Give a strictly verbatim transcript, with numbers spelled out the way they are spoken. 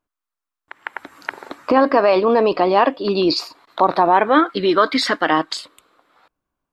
Té el cabell una mica llarg i llis, porta barba i bigoti separats.